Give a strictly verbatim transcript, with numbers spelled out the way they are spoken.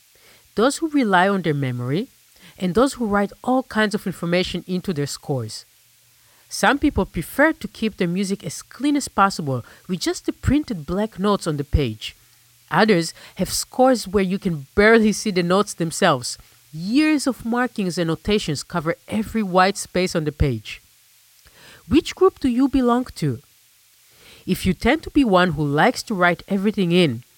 those who rely on their memory, and those who write all kinds of information into their scores. Some people prefer to keep their music as clean as possible with just the printed black notes on the page. Others have scores where you can barely see the notes themselves. Years of markings and notations cover every white space on the page. Which group do you belong to? If you tend to be one who likes to write everything in,